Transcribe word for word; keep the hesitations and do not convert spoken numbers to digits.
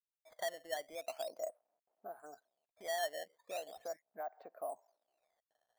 That's kind of the idea behind it. Uh-huh. Yeah, that's good. It's practical.